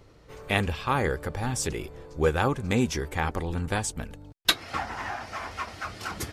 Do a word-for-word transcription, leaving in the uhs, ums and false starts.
and higher capacity without major capital investment.